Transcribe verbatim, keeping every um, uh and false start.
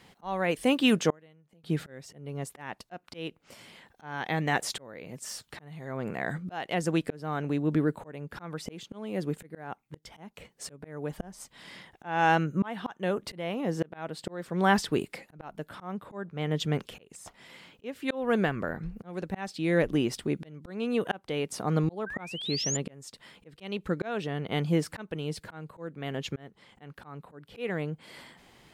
All right. Thank you, Jordan. Thank you for sending us that update uh, and that story. It's kind of harrowing there. But as the week goes on, we will be recording conversationally as we figure out the tech, so bear with us. Um, my hot note today is about a story from last week about the Concord management case. If you'll remember, over the past year at least, we've been bringing you updates on the Mueller prosecution against Evgeny Prigozhin and his companies, Concord Management and Concord Catering,